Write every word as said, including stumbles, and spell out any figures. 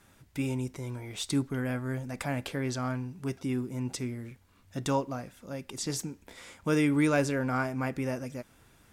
be anything or you're stupid or whatever, that kind of carries on with you into your adult life. Like, it's just, whether you realize it or not, it might be that, like, that